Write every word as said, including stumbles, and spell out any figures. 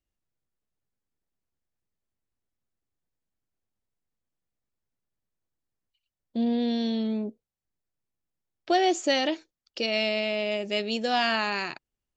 Mm, puede ser que debido a